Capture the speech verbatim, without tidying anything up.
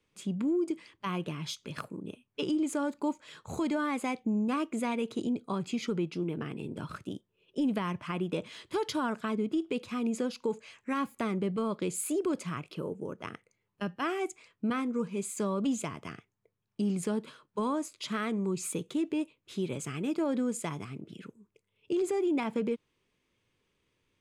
تیبود برگشت به خونه. به ایلزاد گفت خدا ازت نگذره که این آتیش رو به جون من انداختی. این ور پریده تا چارقد و دید، به کنیزاش گفت رفتن به باغ سیب و ترکه آوردن و بعد من رو حسابی زدن. ایلزاد باز چند مشت سکه به پیرزنه داد و زدن بیرون. ایلزاد این دفعه به